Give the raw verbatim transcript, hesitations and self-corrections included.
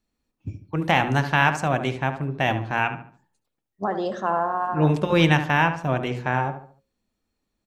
คุณแต้มนะครับสวัสดีครับคุณแต้มครับสวัสดีค่ลุงะตุ้ยนะครับสวัสดีครับ